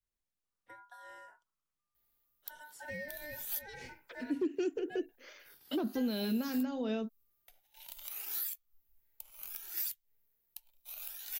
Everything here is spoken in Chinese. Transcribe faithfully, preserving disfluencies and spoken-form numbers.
那不能，那那我要。